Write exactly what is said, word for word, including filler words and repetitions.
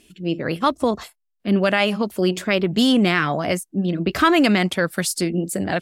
to be very helpful. And what I hopefully try to be now as, you know, becoming a mentor for students in medical